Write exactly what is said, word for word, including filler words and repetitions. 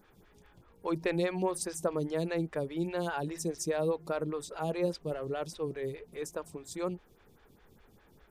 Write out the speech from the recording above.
Hoy tenemos esta mañana en cabina al licenciado Carlos Arias para hablar sobre esta función.